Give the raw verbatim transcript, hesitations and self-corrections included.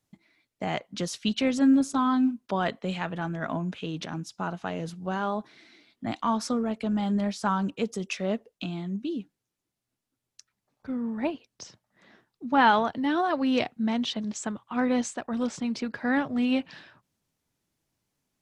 that just features in the song, but they have it on their own page on Spotify as well. And I also recommend their song, It's a Trip and Be. Great. Well, now that we mentioned some artists that we're listening to currently,